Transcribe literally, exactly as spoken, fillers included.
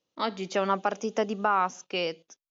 Oggi c'è una partita di basket.